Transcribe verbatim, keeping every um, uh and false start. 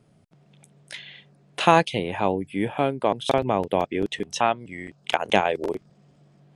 他其後與香港商貿代表團參與簡介會